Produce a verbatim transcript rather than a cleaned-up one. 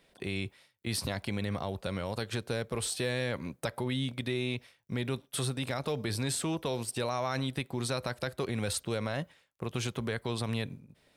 i, i s nějakým jiným autem, jo, takže to je prostě takový, kdy my, do, co se týká toho biznisu, toho vzdělávání, ty kurzy a tak, tak to investujeme, protože to by jako za mě